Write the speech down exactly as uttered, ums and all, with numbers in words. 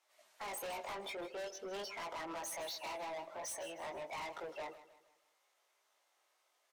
وضعیتم جوریه که یک قدم با سرچ کردن کورس ایرانی در گوگل